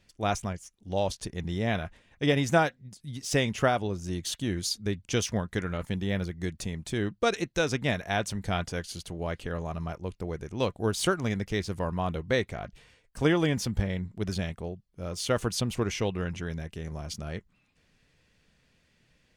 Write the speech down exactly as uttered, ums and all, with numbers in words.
last night's loss to Indiana. Again, he's not saying travel is the excuse. They just weren't good enough. Indiana's a good team too. But it does, again, add some context as to why Carolina might look the way they look, or certainly in the case of Armando Bacot. Clearly in some pain with his ankle, uh, suffered some sort of shoulder injury in that game last night.